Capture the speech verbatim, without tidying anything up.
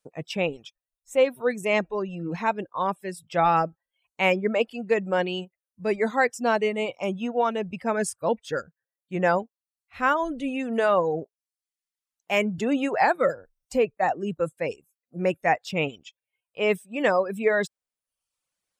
a change. Say, for example, you have an office job and you're making good money, but your heart's not in it and you want to become a sculptor, you know? How do you know, and do you ever take that leap of faith, make that change? If, you know, if you're